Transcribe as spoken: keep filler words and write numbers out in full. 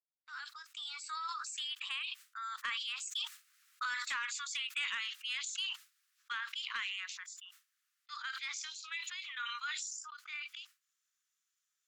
कुल तीन सौ सीट है आईएएस की और चार सौ सीट है आईपीएस की, बाकी आईएफएस की। तो अब जैसे उसमें फिर नंबर्स होते हैं कि